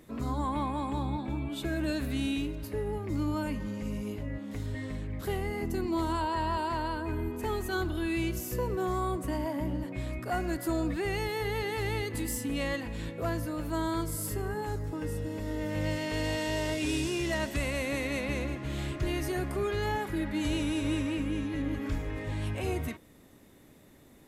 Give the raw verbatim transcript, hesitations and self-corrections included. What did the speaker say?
Non, je le vis tournoyer près de moi, dans un bruissement d'ailes, comme tombé du ciel, l'oiseau vint se poser. Il avait les yeux couleur rubis